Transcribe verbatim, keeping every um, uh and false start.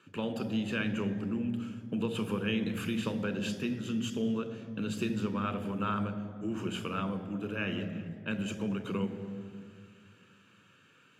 Planten die zijn zo benoemd omdat ze voorheen in Friesland bij de Stinsen stonden. En de Stinsen waren voornamelijk hoeves, voornamelijk boerderijen. En dus kom ik erop.